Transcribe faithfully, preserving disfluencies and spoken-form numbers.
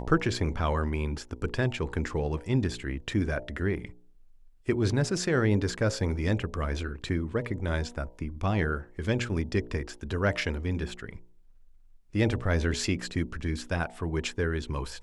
Purchasing power means the potential control of industry to that degree. It was necessary in discussing the enterpriser to recognize that the buyer eventually dictates the direction of industry. The enterpriser seeks to produce that for which there is most